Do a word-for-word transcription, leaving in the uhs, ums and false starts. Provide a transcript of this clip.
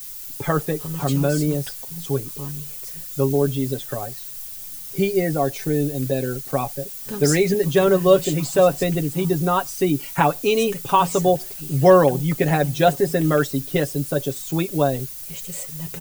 perfect, harmonious sweep, the Lord Jesus Christ. He is our true and better prophet. The reason that Jonah looked and he's so offended is he does not see how any possible world you could have justice and mercy kiss in such a sweet way